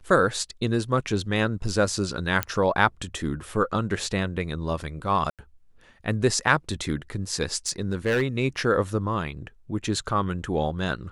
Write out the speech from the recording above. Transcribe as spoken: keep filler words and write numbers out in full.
First, inasmuch as man possesses a natural aptitude for understanding and loving God, and this aptitude consists in the very nature of the mind, which is common to all men.